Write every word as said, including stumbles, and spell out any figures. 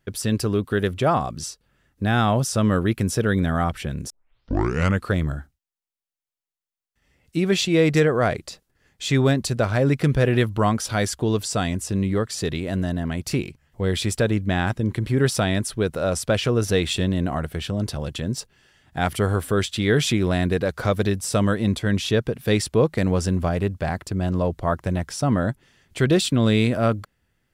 into lucrative jobs. Now, some are reconsidering their options. Anna Kramer. Eva Chier did it right. She went to the highly competitive Bronx High School of Science in New York City and then M I T, where she studied math and computer science with a specialization in artificial intelligence. After her first year, she landed a coveted summer internship at Facebook and was invited back to Menlo Park the next summer, traditionally a